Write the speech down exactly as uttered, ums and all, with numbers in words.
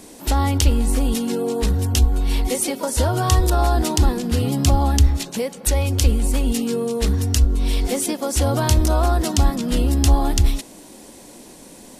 Fine Lizio, this is for so long, no man being born. It's ain't Lizio, this is for so long, no man being born.